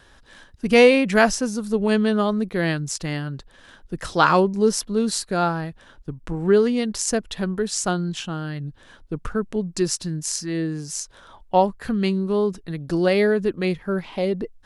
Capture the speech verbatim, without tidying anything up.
The gay dresses of the women on the grandstand, the cloudless blue sky, the brilliant September sunshine, the purple distances, all commingled in a glare that made her head